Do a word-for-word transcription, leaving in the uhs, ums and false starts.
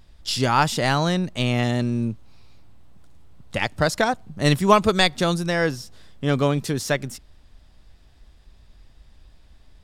Josh Allen and Dak Prescott. And if you want to put Mac Jones in there as, you know, going to his second season,